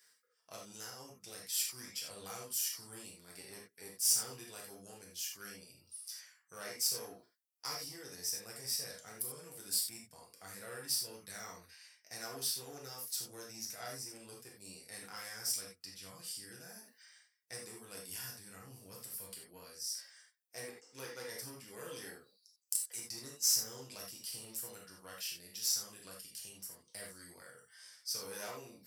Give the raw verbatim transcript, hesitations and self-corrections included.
a loud like screech, a loud scream. Like it, it sounded like a woman screaming, right? So I hear this, and like I said, I'm going over the speed bump. I had already slowed down, and I was slow enough to where these guys even looked at me, and I asked, like, "Did y'all hear that?" And they were like, "Yeah, dude, I don't know what the fuck it was." And like like I told you earlier, it didn't sound like it came from a direction. It just sounded like it came from everywhere. So that one